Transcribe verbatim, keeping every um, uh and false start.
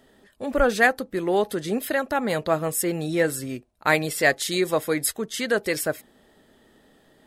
Um projeto piloto de enfrentamento à hanseníase. A iniciativa foi discutida terça-feira